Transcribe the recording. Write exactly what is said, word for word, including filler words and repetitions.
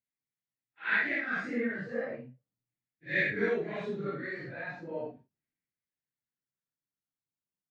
I cannot sit here and say that Bill Russell's the greatest basketball